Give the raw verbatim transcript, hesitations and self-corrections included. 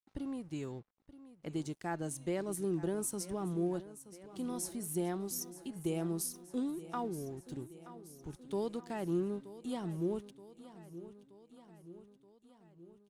É dedicada às belas lembranças do amor que nós fizemos e demos um ao outro, por todo o carinho e amor